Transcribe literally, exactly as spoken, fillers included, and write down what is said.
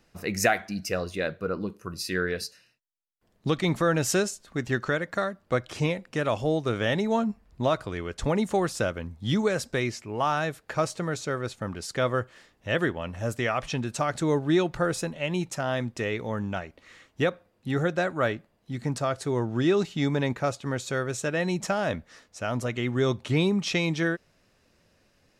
exact details yet, but it looked pretty serious. Looking for an assist with your credit card, but can't get a hold of anyone? Luckily, with twenty-four seven U S-based live customer service from Discover, everyone has the option to talk to a real person anytime, day or night. Yep, you heard that right. You can talk to a real human in customer service at any time. Sounds like a real game changer.